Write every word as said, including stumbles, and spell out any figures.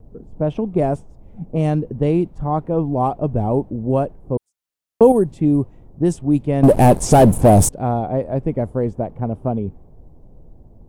special guests, and they talk a lot about what folks look forward to this weekend at Cybfest. Uh, I, I think I phrased that kind of funny.